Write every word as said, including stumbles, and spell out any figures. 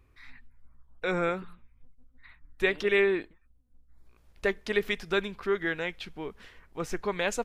Aham. Tem aquele. Tem aquele efeito Dunning-Kruger, né? Que tipo, você começa